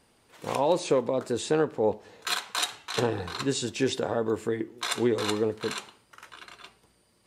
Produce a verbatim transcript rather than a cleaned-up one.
Now also about the center pole, this is just a Harbor Freight wheel. We're going to put